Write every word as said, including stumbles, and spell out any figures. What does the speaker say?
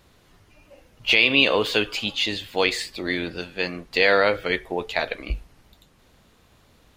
Jamie also teaches voice through the Vendera Vocal Academy.